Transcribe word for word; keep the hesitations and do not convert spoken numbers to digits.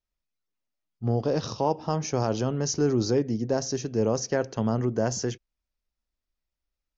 موقع خواب هم شوهرجان مثل روزای دیگه دستشو دراز کرد تا من رو دستش